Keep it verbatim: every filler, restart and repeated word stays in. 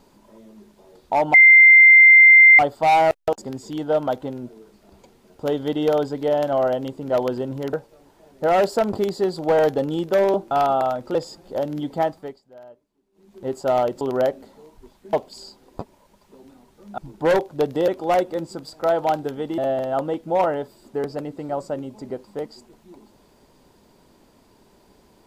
all my, my files. You can see them. I can play videos again or anything that was in here. There are some cases where the needle uh, clicks and you can't fix that. It's uh, it's a wreck. Oops. Uh, broke the dick. Like and subscribe on the video, and I'll make more if there's anything else I need to get fixed.